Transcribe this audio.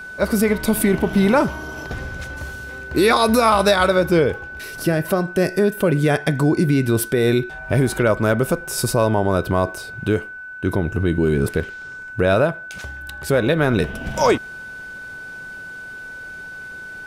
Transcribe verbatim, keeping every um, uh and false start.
Jeg skal sikkert ta fyr på pila. Ja da, det er det, vet du. Jeg fant det ut fordi jeg er god i videospill. Jeg husker det at når jeg ble født, så sa mamma det til meg at du, du kommer til å bli god i videospill. Ble jeg det? Ikke så veldig, men litt. Oi!